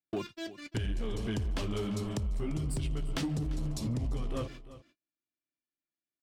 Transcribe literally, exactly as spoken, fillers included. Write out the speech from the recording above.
B R B-Palette füllen sich mit Blut und Nougat ab.